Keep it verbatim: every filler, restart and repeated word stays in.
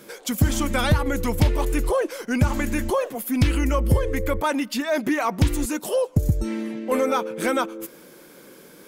Tu fais chaud derrière mais devant par tes couilles. Une armée des couilles pour finir une embrouille. Mais que paniquer, M B à bout sous écrou. On en a rien à